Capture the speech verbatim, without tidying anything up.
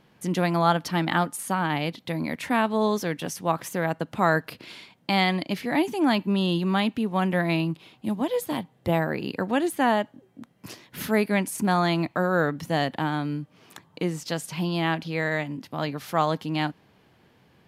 enjoying a lot of time outside during your travels or just walks throughout the park. And if you're anything like me, you might be wondering, you know, what is that berry or what is that fragrant smelling herb that um, is just hanging out here and while you're frolicking out?